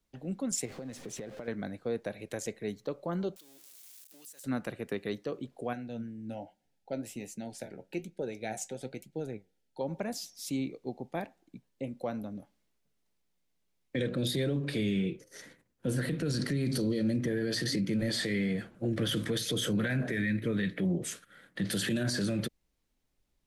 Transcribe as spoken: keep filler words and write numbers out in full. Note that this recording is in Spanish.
¿Algún consejo en especial para el manejo de tarjetas de crédito? ¿Cuándo tú usas una tarjeta de crédito y cuándo no? ¿Cuándo decides no usarlo? ¿Qué tipo de gastos o qué tipo de compras sí ocupar y en cuándo no? Pero considero que las tarjetas de crédito obviamente debe ser si tienes eh, un presupuesto sobrante dentro de tus, de tus finanzas, ¿no?